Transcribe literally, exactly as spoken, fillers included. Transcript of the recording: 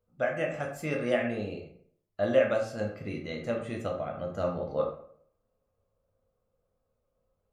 بعدين حتصير يعني اللعبة أساسن كريد، يعني تمشي تطعن انتهى الموضوع.